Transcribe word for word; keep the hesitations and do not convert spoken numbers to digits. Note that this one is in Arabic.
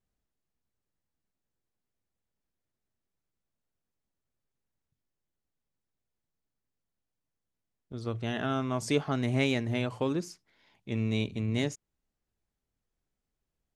بالظبط. يعني انا نصيحة نهاية نهاية خالص، ان الناس